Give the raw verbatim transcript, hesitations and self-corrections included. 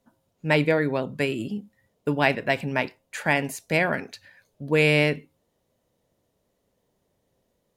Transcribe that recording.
may very well be the way that they can make transparent where